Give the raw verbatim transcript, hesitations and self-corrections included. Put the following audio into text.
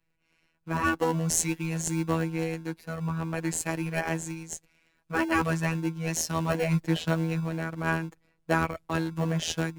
و با موسیقی زیبای دکتر محمد سریر عزیز و نوازندگی سامان احتشامی هنرمند در آلبوم شادی